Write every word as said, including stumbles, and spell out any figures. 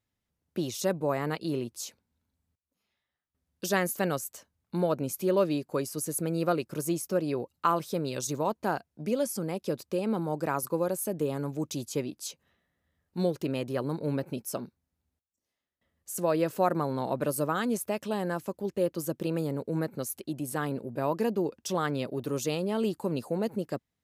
Piše Bojana Ilić. Ženstvenost, modni stilovi koji su se smenjivali kroz istoriju, alhemija života, bile su neke od tema mog razgovora sa Dejanom Vučićević, multimedijalnom umetnicom. Svoje formalno obrazovanje stekla je na Fakultetu za primenjenu umetnost i dizajn u Beogradu, član je Udruženja likovnih umetnika